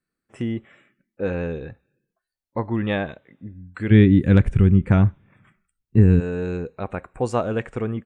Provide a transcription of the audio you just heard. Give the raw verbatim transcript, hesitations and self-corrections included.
Yy, ogólnie gry i elektronika. Yy, a tak poza elektroniką